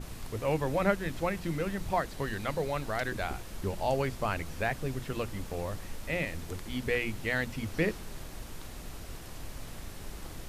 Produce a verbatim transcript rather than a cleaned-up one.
With over one hundred twenty-two million parts for your number one ride or die, you'll always find exactly what you're looking for. And with eBay Guarantee Fit,